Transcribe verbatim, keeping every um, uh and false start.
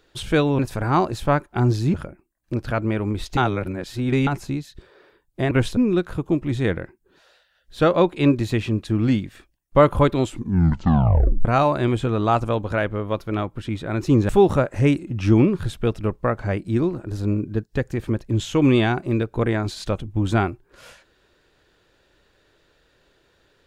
speel in het verhaal is vaak aanzienlijker. Het gaat meer om mysterieën, situaties en rustelijk gecompliceerder. Zo ook in Decision to Leave. Park gooit ons verhaal en we zullen later wel begrijpen wat we nou precies aan het zien zijn. Volgen Hae Jun, gespeeld door Park Hae-il. Dat is een detective met insomnia in de Koreaanse stad Busan.